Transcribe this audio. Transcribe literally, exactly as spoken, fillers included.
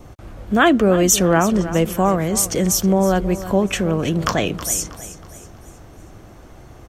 Nybro is surrounded by forest and small agricultural enclaves.